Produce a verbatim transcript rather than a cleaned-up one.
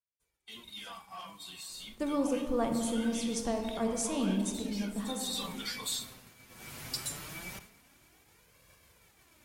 The rules of politeness in this respect are the same in speaking of the husband.